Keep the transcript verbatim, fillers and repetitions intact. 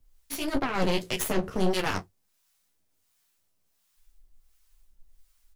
Nothing about it except clean it up.